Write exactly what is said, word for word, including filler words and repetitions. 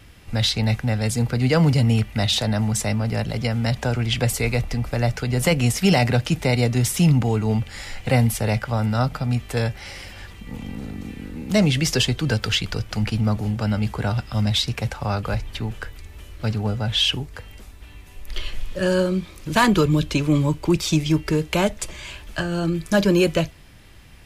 mesének nevezünk, vagy úgy amúgy a népmese nem muszáj magyar legyen, mert arról is beszélgettünk veled, hogy az egész világra kiterjedő szimbólum rendszerek vannak, amit nem is biztos, hogy tudatosítottunk így magunkban, amikor a, a meséket hallgatjuk, vagy olvassuk. Ö, vándormotívumok, úgy hívjuk őket. Ö, nagyon érdekes